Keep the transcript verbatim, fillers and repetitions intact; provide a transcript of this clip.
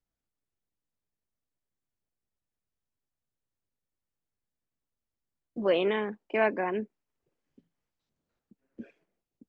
Buena, qué bacán.